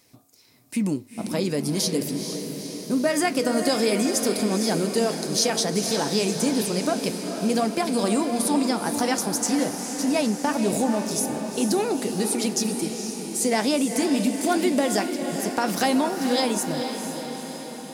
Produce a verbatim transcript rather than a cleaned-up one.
Puis bon, après il va dîner chez Delphine. Donc Balzac est un auteur réaliste, autrement dit un auteur qui cherche à décrire la réalité de son époque, mais dans le Père Goriot, on sent bien, à travers son style, qu'il y a une part de romantisme, et donc de subjectivité. C'est la réalité, mais du point de vue de Balzac. C'est pas vraiment du réalisme.